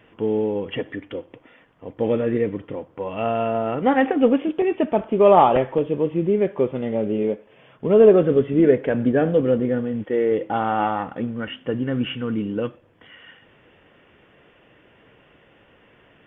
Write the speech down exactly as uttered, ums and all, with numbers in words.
troppo, cioè più troppo, ho poco da dire purtroppo. Uh, no, nel senso questa esperienza è particolare, ha cose positive e cose negative. Una delle cose positive è che abitando praticamente a, in una cittadina vicino Lille,